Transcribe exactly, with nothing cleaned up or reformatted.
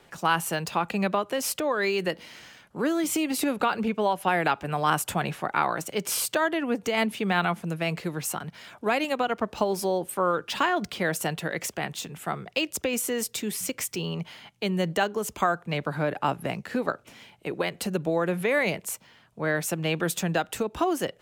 Klassen talking about this story that really seems to have gotten people all fired up in the last twenty-four hours. It started with Dan Fumano from the Vancouver Sun writing about a proposal for childcare center expansion from eight spaces to sixteen in the Douglas Park neighborhood of Vancouver. It went to the Board of Variance, where some neighbors turned up to oppose it.